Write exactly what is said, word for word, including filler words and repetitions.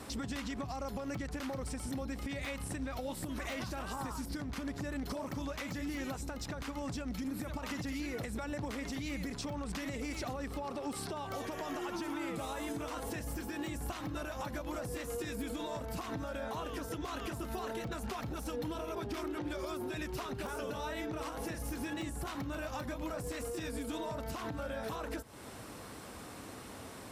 Böceği gibi arabanı getir moruk, sessiz modifiye etsin ve olsun bir ejderha. Sessiz tüm tuniklerin korkulu eceli, lastan çıkan kıvılcım gündüz yapar geceyi. Ezberle bu heceyi, birçoğunuz gene hiç, alay fuarda usta, otobanda acemi. Daim rahat sessizliğin insanları, aga bura sessiz yüzül ortamları. Arkası markası fark etmez bak nasıl, bunlar araba görünümlü özneli tankası. Her daim rahat sessizliğin insanları, aga bura sessiz yüzül ortamları. Arkası